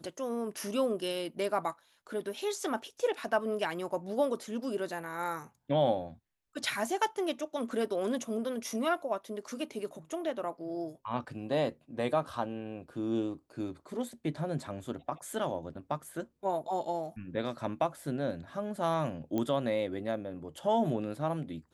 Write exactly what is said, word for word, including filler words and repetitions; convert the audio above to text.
진짜 좀 두려운 게 내가 막 그래도 헬스만 피티를 받아보는 게 아니어가 무거운 거 들고 이러잖아. 어. 그 자세 같은 게 조금 그래도 어느 정도는 중요할 것 같은데 그게 되게 걱정되더라고. 아, 근데 내가 간 그, 그 크로스핏 하는 장소를 박스라고 하거든, 박스? 어, 어, 어. 음, 내가 간 박스는 항상 오전에, 왜냐면 뭐 처음 오는 사람도 있고,